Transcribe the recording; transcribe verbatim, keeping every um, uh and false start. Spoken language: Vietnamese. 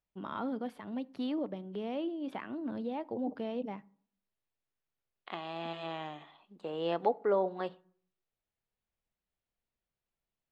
Mở rồi có sẵn máy chiếu và bàn ghế sẵn nữa, giá cũng ok ấy bà. À, vậy book luôn đi.